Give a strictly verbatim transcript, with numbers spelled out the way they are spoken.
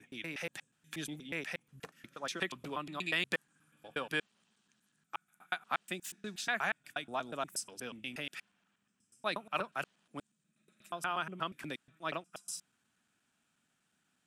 I think I like like I still like I don't I don't when how I have them connect like I don't